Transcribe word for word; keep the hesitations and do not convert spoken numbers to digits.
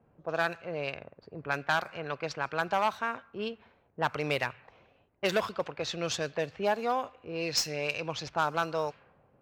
podrán eh, implantar en lo que es la planta baja y la primera. Es lógico porque es un uso terciario, es, eh, hemos estado hablando